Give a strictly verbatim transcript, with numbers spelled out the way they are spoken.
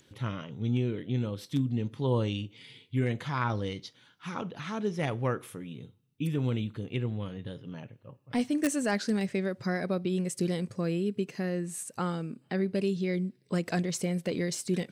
time when you're, you know, student employee, you're in college. How how does that work for you? Either one of you can, either one, it doesn't matter. Go. I think this is actually my favorite part about being a student employee because um, everybody here like understands that you're a student